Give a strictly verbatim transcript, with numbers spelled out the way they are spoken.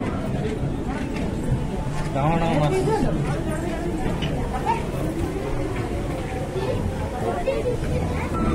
डावण मस्त